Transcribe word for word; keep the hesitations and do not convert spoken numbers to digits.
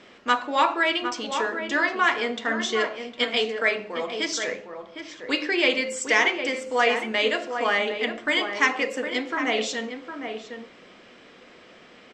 my cooperating my teacher cooperating during my internship during my internship in eighth grade world history. History. We created static we created displays static made of clay and printed packets of information, information